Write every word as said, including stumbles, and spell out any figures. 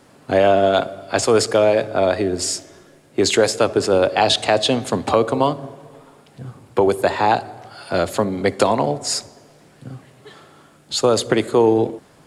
I, uh, I saw this guy, uh, he, was, he was dressed up as a Ash Ketchum from Pokemon, but with the hat uh, from McDonald's. So that's pretty cool.